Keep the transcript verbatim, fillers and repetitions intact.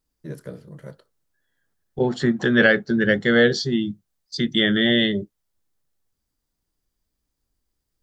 y descansas un rato. O sí, tendrá, tendría que ver si, si tiene,